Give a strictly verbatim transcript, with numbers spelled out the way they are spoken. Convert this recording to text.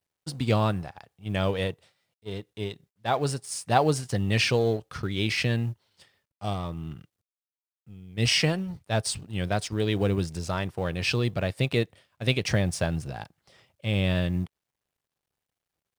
was beyond that. You know, it it it that was its that was its initial creation um, mission. That's you know that's really what it was designed for initially. But I think it I think it transcends that. And